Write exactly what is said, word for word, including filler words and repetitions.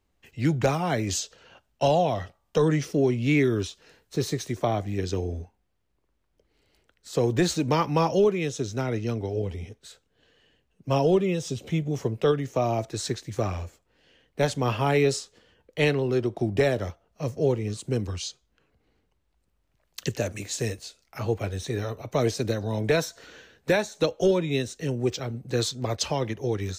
You guys are thirty-four years to sixty-five years old. So this is my, my audience is not a younger audience. My audience is people from thirty-five to sixty-five. That's my highest analytical data of audience members. If that makes sense. I hope I didn't say that. I probably said that wrong. That's that's the audience in which I'm, that's my target audience.